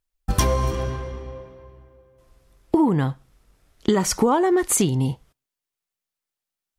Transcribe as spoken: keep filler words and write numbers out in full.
uno. La scuola Mazzini.